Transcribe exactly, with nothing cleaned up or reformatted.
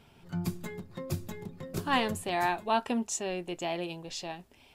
Hi, I'm Sarah. Welcome to the Daily English Show.